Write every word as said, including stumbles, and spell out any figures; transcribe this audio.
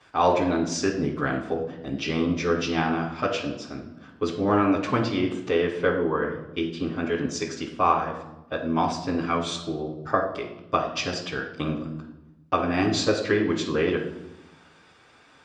Algernon Sidney Grenfell and Jane Georgiana Hutchinson was born on the twenty-eighth day of February, eighteen sixty-five, at Mostyn House School, Parkgate, by Chester, England, of an ancestry which laid a